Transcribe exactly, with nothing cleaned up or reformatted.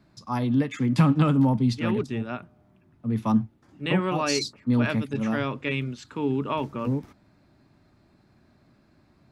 I literally don't know the mob Easter egg. Yeah, we'll do that. That'll be fun. Nearer oh, like whatever the Treyarch game's called. Oh god. Oh.